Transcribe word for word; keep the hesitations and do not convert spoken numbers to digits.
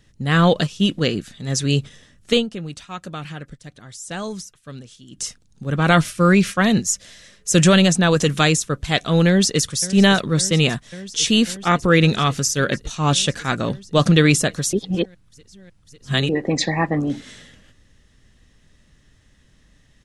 Now a heat wave. And as we think and we talk about how to protect ourselves from the heat, what about our furry friends? So joining us now with advice for pet owners is Christina Rosinia, Chief Operating Officer at Paws Chicago. Welcome to Reset, Christina. Honey. Thanks for having me.